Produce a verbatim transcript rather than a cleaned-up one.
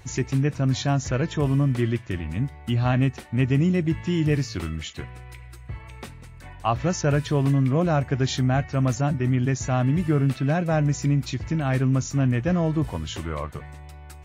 setinde tanışan Saraçoğlu'nun birlikteliğinin, ihanet nedeniyle bittiği ileri sürülmüştü. Afra Saraçoğlu'nun rol arkadaşı Mert Ramazan Demir'le samimi görüntüler vermesinin çiftin ayrılmasına neden olduğu konuşuluyordu.